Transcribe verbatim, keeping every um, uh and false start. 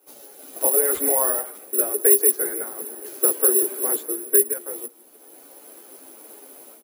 Over there is more the basics, and um, that's pretty much the big difference.